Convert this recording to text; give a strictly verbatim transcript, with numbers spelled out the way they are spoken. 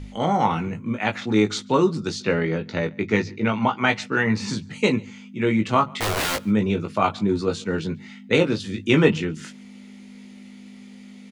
on actually explodes the stereotype because, you know, my, my experience has been, you know, you talk to many of the Fox News listeners and they have this image of